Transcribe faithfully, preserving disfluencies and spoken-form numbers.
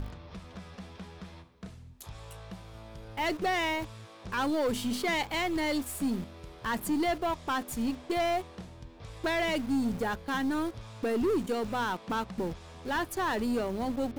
Ẹgbẹ́ àwọn òṣìṣẹ́ N L C àti Labour Party gbé pẹ́rẹ́gì ìjà kaná pẹ̀lú ìjọba àpapọ̀ látàrí ọ̀wọ́ngógó